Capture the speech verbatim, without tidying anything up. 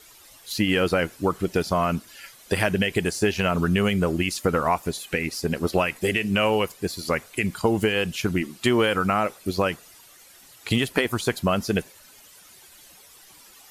C E Os I've worked with this on, they had to make a decision on renewing the lease for their office space. And it was like, they didn't know if this was like in COVID, should we do it or not? It was like, can you just pay for six months? And it,